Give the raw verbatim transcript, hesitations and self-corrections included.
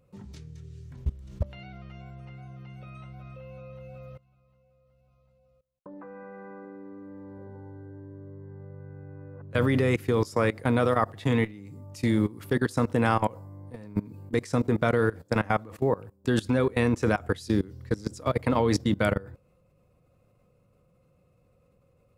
Every day feels like another opportunity to figure something out and make something better than I have before. There's no end to that pursuit because it's, it can always be better.